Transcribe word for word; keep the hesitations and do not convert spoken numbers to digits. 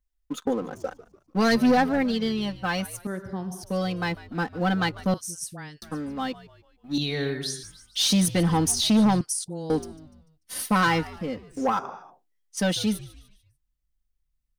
homeschooling my son. Well, if you ever need any advice for homeschooling, my, my one of my closest friends from like years, she's been home. She homeschooled five kids. Wow. So she's